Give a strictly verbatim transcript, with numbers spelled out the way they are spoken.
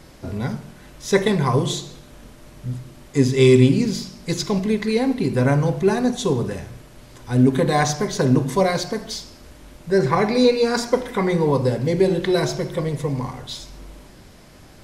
Second house is Aries. It's completely empty. There are no planets over there. I look at aspects. I look for aspects. There's hardly any aspect coming over there. Maybe a little aspect coming from Mars.